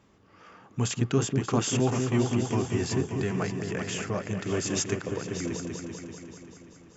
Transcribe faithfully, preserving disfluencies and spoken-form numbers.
Mosquitoes, because so few people visit, they might be extra enthusiastic about you.